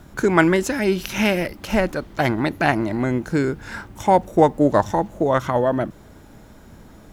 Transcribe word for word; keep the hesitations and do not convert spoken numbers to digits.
คือมันไม่ใช่แค่แค่จะแต่งไม่แต่งเนี่ยมึงคือครอบครัวกูกับครอบครัวเขาอะแบบ